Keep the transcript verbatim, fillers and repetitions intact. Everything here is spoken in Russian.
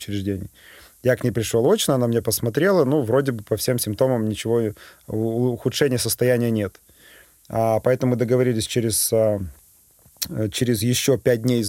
учреждений. Я к ней пришел очно, она мне посмотрела, ну, вроде бы по всем симптомам ничего, ухудшения состояния нет. А, поэтому мы договорились через, через еще пять дней